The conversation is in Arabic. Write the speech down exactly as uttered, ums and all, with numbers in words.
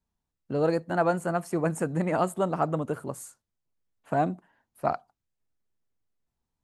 لدرجه ان انا بنسى نفسي وبنسى الدنيا اصلا لحد ما تخلص. فاهم؟ ف